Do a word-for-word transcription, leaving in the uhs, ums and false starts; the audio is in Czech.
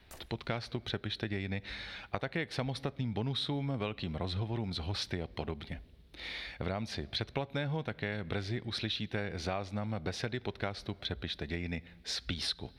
podcastu Přepište dějiny a také k samostatným bonusům, velkým rozhovorům s hosty a podobně. V rámci předplatného také brzy uslyšíte záznam besedy podcastu Přepište dějiny z Písku.